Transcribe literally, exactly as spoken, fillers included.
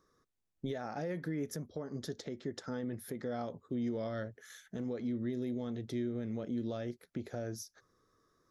Yeah, I agree. It's important to take your time and figure out who you are and what you really want to do and what you like, because